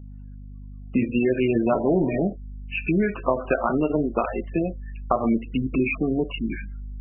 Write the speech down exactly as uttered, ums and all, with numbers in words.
Die Serie Salome spielt auf der anderen Seite, aber mit biblischen Motiven.